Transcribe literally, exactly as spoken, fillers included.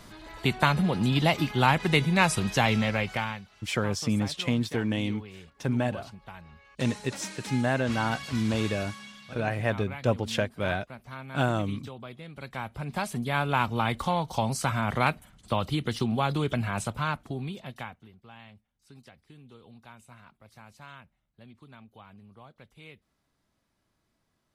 ติดตามทั้งหมดนี้และอีกหลายประเด็นที่น่าสนใจในรายการ I'm sure has seen has changed their name to Meta and it's it's Meta not Meta but I had to double check that โจไบเดนประกาศพันธสัญญาหลากหลายข้อของสหรัฐต่อที่ประชุมว่าด้วยปัญหาสภาพภูมิอากาศเปลี่ยนแปลงซึ่งจัดขึ้นโดยองค์การสหประชาชาติและมีผู้นำกว่าหนึ่งร้อยประเทศ